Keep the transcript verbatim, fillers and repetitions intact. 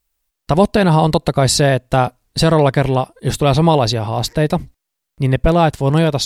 Tavoitteenahan on totta kai se, että seuraavalla kerralla, jos tulee samanlaisia haasteita, niin ne pelaajat voi nojata